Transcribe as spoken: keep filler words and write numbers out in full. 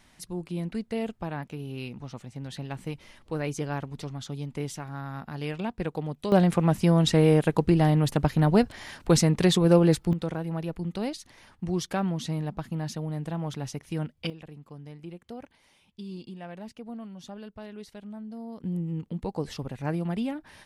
Facebook y en Twitter para que, pues ofreciendo ese enlace, podáis llegar muchos más oyentes a, a leerla, pero como toda la información se recopila en nuestra página web, pues en doble u doble u doble u punto radio maría punto es buscamos en la página según entramos la sección El Rincón del Director. Y, y la verdad es que bueno, nos habla el padre Luis Fernando mmm, un poco sobre Radio María,